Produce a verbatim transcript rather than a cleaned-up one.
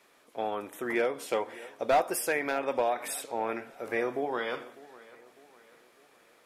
on three point oh, so about the same out of the box on available RAM.